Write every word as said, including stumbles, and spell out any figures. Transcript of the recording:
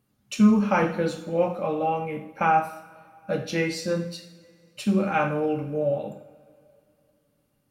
Two hikers walk along a path adjacent to an old wall.